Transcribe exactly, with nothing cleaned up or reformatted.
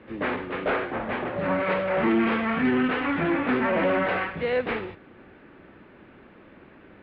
Debbie.